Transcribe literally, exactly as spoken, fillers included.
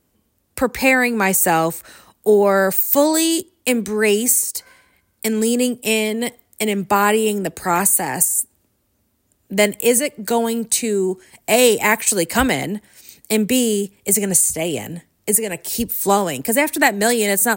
preparing myself or fully embraced and leaning in and embodying the process, then is it going to A, actually come in, and B, is it going to stay in? Is it going to keep flowing? Because after that million, it's not